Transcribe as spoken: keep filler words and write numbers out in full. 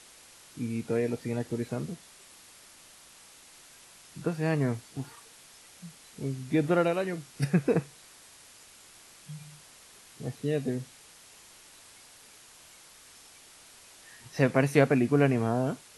Y todavía lo siguen actualizando. doce años. Uf. diez dólares al año. Imagínate. Se parecía a película animada.